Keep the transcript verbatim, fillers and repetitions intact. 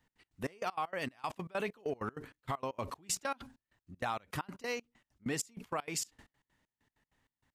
They are, in alphabetical order, Carlo Acquista, Dow DeConte, Missy Price,